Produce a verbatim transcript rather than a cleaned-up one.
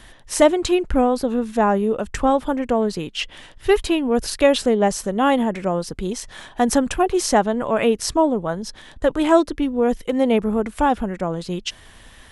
seventeen pearls of a value of twelve hundred dollars each, fifteen worth scarcely less than nine hundred dollars apiece, and some twenty-seven or eight smaller ones that we held to be worth in the neighborhood of five hundred dollars each.